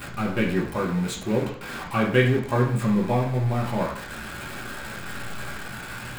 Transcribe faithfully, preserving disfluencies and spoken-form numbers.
I beg your pardon, Miss Gwilt. I beg your pardon from the bottom of my heart.